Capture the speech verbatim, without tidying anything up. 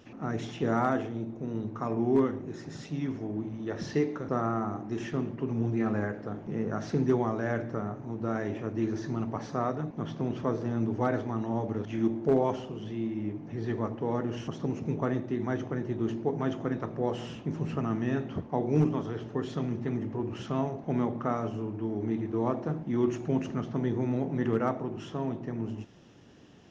A estiagem com calor excessivo e a seca está deixando todo mundo em alerta. É, acendeu um alerta no D A E já desde a semana passada. Nós estamos fazendo várias manobras de poços e reservatórios. Nós estamos com quarenta, mais, de quarenta e dois, mais de quarenta poços em funcionamento. Alguns nós reforçamos em termos de produção, como é o caso do Meridota, e outros pontos que nós também vamos melhorar a produção em termos de